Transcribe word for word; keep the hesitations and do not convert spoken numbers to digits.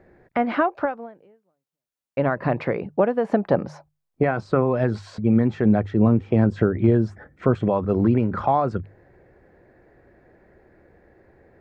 And how prevalent is lung cancer in our country? What are the symptoms? Yeah, so as you mentioned, actually lung cancer is, first of all, the leading cause of